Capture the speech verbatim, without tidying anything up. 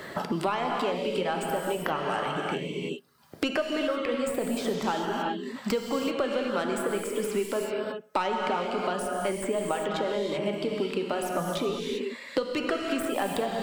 Via KLP के रास्ते अपने गांव आ रहे थे। पिकअप में लौट रहे सभी श्रद्धालु जब कुल्ली पलवल मानेसर एक्सप्रेसवे पर पाई गांव के पास एनसीआर वाटर चैनल नहर के पुल के पास पहुंचे तो पिकअप किसी अज्ञात